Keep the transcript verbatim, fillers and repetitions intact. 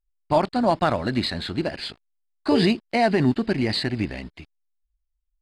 portano a parole di senso diverso. Così è avvenuto per gli esseri viventi.